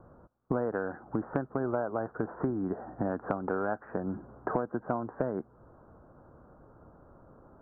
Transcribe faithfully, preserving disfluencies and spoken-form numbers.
Later, we simply let life proceed in its own direction, towards its own fate.